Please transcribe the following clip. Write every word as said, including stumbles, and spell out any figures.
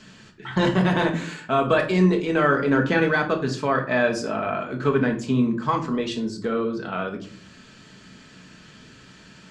uh, but in in our in our county wrap up, as far as uh, COVID nineteen confirmations goes, uh, the